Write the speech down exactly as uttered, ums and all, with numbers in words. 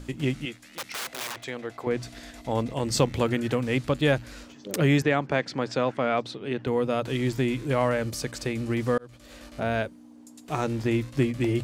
you, you, you drop two hundred quid on, on some plugin you don't need. But yeah, I use the Ampex myself. I absolutely adore that. I use the, the R M sixteen reverb uh, and the, the, the